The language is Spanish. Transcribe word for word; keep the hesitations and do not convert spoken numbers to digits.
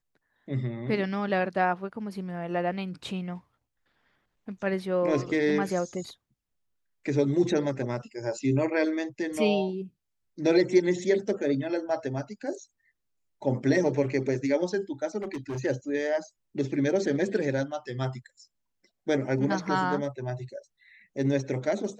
Ujú. Pero no, la verdad fue como si me hablaran en chino. Me No, es pareció que demasiado teso. es que son muchas matemáticas. Así uno realmente no, Sí, no le tiene cierto cariño a las matemáticas, complejo, porque pues digamos en tu caso lo que tú decías, tú eras- los primeros semestres eran matemáticas. Bueno, algunas clases de ajá, matemáticas. En nuestro caso